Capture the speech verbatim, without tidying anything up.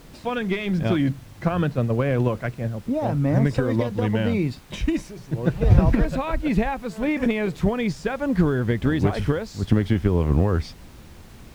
Fun and games yeah. until you comment on the way I look. I can't help it. Yeah, man. I think so you're a lovely man. D's. Jesus Lord. Chris Hockey's half asleep, and he has twenty-seven career victories. Which, Hi, Chris. Which makes me feel even worse.